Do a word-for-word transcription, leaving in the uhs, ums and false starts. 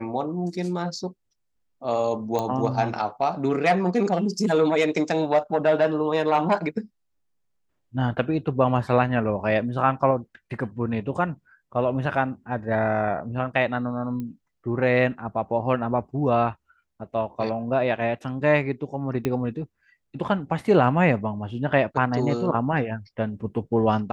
lemon mungkin masuk. Uh, buah-buahan oh. apa, durian mungkin kalau Cina lumayan kencang buat modal dan lumayan lama gitu. Nah, tapi itu bang masalahnya loh, kayak misalkan kalau di kebun itu kan, kalau misalkan ada, misalkan kayak nanam-nanam durian, apa pohon, apa buah, atau kalau enggak ya kayak cengkeh gitu, komoditi-komoditi itu, itu kan pasti lama ya bang, maksudnya kayak panennya itu lama ya, dan butuh puluhan